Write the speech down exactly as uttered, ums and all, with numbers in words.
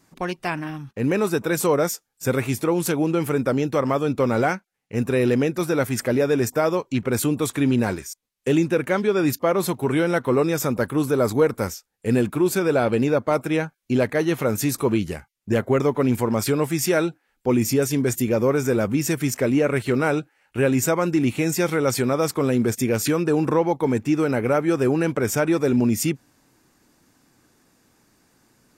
En menos de tres horas, se registró un segundo enfrentamiento armado en Tonalá entre elementos de la Fiscalía del Estado y presuntos criminales. El intercambio de disparos ocurrió en la colonia Santa Cruz de las Huertas, en el cruce de la Avenida Patria y la calle Francisco Villa. De acuerdo con información oficial, policías investigadores de la Vicefiscalía Regional realizaban diligencias relacionadas con la investigación de un robo cometido en agravio de un empresario del municipio.